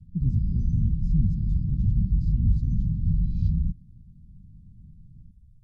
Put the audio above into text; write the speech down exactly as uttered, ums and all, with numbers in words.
It is a fortnight since I was questioned on the same subject.